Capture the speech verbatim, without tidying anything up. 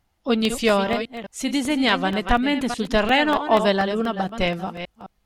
Ogni fiore si disegnava nettamente sul terreno ove la luna batteva.